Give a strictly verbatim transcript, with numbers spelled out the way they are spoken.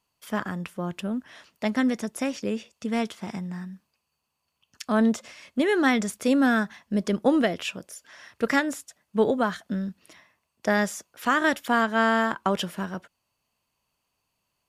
Verantwortung, dann können wir tatsächlich die Welt verändern. Und nehmen wir mal das Thema mit dem Umweltschutz. Du kannst beobachten, dass Fahrradfahrer, Autofahrer